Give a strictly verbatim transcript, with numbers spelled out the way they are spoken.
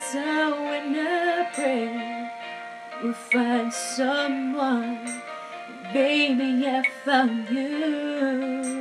So when I pray, we'll find someone. Baby, I found you.